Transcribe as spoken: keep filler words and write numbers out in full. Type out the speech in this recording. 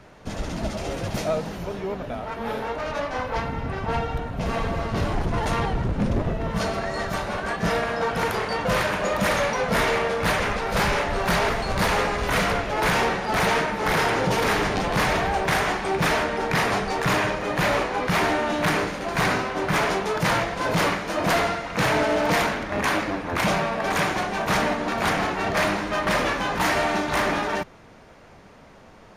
Uh, what are you on about?